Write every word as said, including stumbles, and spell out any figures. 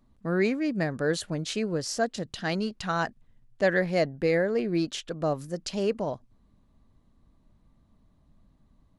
Marie remembers when she was such a tiny tot that her head barely reached above the table.